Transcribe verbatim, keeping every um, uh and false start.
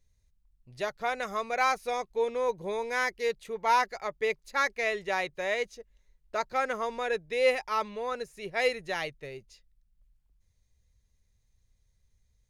जखन हमरासँ कोनो घोङ्घाकेँ छूबाक अपेक्षा कयल जाइत अछि तखन हमर देह आ मन सिहरि जाइत अछि।